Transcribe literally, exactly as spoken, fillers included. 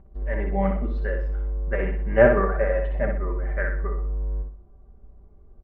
Anyone who says they've never had hamburger helper